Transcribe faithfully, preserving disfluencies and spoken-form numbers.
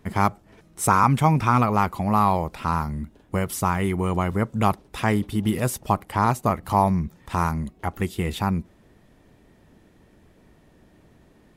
นะครับสามช่องทางหลักๆของเราทางเว็บไซต์ ดับเบิลยู ดับเบิลยู ดับเบิลยู ดอท ไทย พี บี เอส พอดแคสต์ ดอท คอม ทางแอปพลิเคชัน